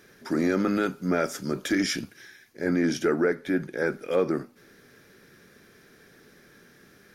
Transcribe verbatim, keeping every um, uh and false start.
preeminent mathematician and is directed at other